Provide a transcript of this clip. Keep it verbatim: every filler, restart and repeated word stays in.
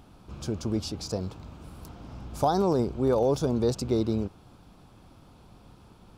to, to which extent. Finally, we are also investigating